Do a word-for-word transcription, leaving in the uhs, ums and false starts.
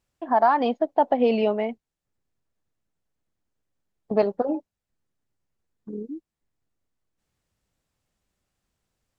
हरा नहीं सकता पहेलियों में। बिल्कुल। हम्म,